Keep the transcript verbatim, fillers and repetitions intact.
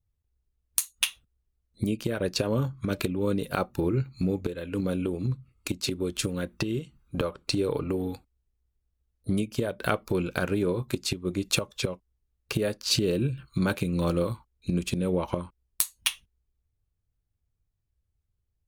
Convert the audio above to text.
Nyig yat acama ma kilwongo ni apple mubedo alum alum kicibo cung atir dok tye olu. Nyig yat apple aryo kicibogi cok cok ki acel ma kingolo nucune woko.